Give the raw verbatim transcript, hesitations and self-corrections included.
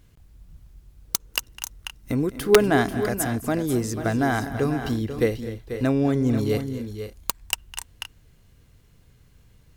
Emutuo na nkatankwan yɛ edziban a dɔm pii pɛ na wɔnyim yɛ.